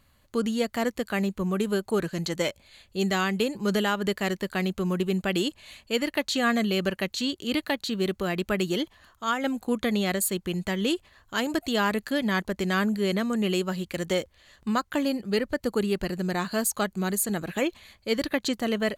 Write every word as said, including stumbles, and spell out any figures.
புதிய கருத்து கணிப்பு முடிவு கூறுகின்றது. இந்த ஆண்டின் முதலாவது கருத்து கணிப்பு முடிவின்படி எதிர்க்கட்சியான லேபர் கட்சி இரு கட்சி விருப்பு அடிப்படையில் ஆளும் கூட்டணி அரசை பின்தள்ளி ஐம்பத்தி ஆறுக்கு நாற்பத்தி நான்கு என முன்னிலை வகிக்கிறது. மக்களின் விருப்பத்துக்குரிய பிரதமராக ஸ்காட் மாரிசன் அவர்கள் எதிர்க்கட்சித் தலைவர்